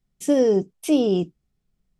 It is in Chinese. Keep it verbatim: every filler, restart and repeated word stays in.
是既